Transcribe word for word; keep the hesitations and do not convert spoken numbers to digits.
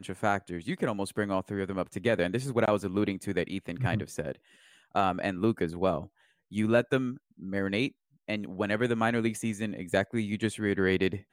of factors, you can almost bring all three of them up together. And this is what I was alluding to that Ethan kind mm-hmm. of said, um, and Luke as well. You let them marinate, and whenever the minor league season, exactly you just reiterated,